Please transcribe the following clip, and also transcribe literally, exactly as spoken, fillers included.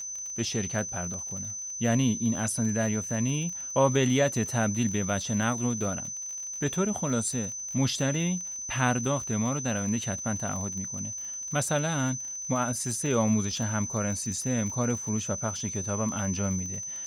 به شرکت پرداخت کنم. یعنی این اسناد دریافتنی قابلیت تبدیل به وجه نقد رو دارن. به طور خلاصه مشتری پرداخت ما رو در آینده کتباً تعهد میکنه. مثلا مؤسسه آموزش همکاران سیستم کار فروش و پخش کتابم انجام میده